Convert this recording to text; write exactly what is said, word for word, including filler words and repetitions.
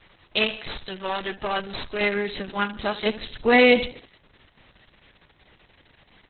x divided by the square root of one plus x squared